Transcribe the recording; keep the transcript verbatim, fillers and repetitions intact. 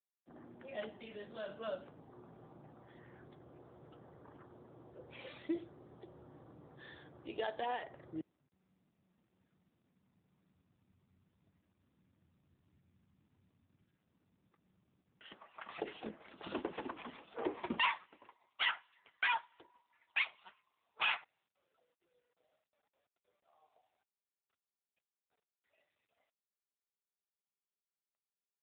You gotta see this. Look, look. You got that?